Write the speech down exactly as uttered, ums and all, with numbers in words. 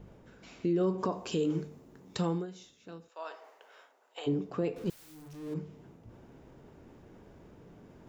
Loh Kok Keng, Thomas Shelford, and Kwek Leng Joo.